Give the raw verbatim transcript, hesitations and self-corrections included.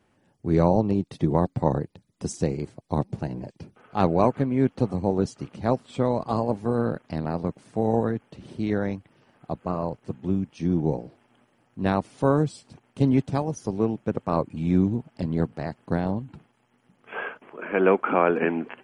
We all need to do our part to save our planet. I welcome you to the Holistic Health Show, Oliver, and I look forward to hearing about the Blue Jewel. Now, first, can you tell us a little bit about you and your background? Hello, Carl, and